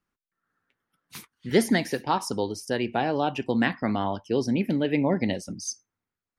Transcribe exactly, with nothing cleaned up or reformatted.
This makes it possible to study biological macromolecules and even living organisms.